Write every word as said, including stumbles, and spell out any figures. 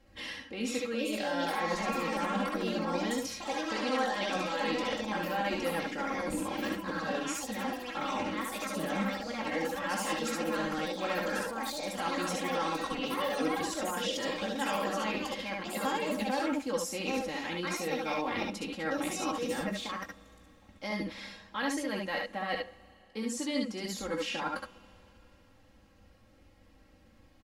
Basically, uh, I was having a drama queen moment, but you know what, like, I'm glad I did. I'm glad I did have a drama queen moment, because, um, you know, in the past I just would have been like, whatever, stop being such a drama queen, and I would have just squashed it, but no, it's like, if I, if I don't feel safe, then I need to go and take care of myself, you know? And honestly, like, that, that incident did sort of shock